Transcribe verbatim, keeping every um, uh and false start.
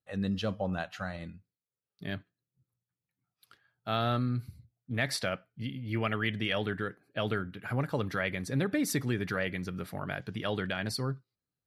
and then jump on that train. Yeah. Um. Next up, you, you want to read the elder elder. I want to call them dragons, and they're basically the dragons of the format, but the elder dinosaur.